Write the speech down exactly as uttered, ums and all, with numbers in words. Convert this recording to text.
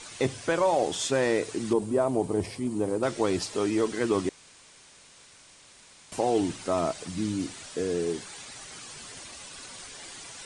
E però, se dobbiamo prescindere da questo, io credo che la folta di eh,